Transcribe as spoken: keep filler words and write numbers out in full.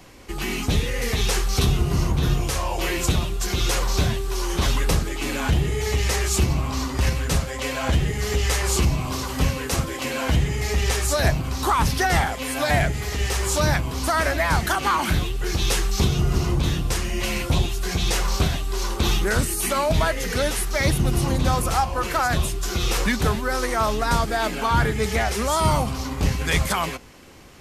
Slip, cross, jab, slip, slip, turn it out, come on. There's so much good space between those uppercuts. You can really allow that body to get low. They come